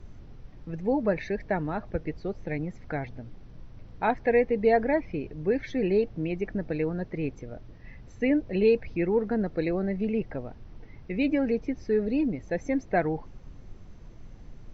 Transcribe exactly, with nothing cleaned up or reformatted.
в двух больших томах по пятьсот страниц в каждом. Автор этой биографии – бывший лейб-медик Наполеона третьего, сын лейб-хирурга Наполеона Великого. Видел Летицию в Риме совсем старух,